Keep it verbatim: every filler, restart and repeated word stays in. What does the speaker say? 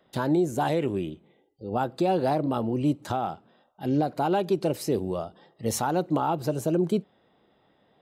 निशानी ज़ाहिर हुई, वाक़या गैर मामूली था, अल्लाह ताला की तरफ से हुआ, रिसालत में आप सल्लल्लाहु अलैहि वसल्लम की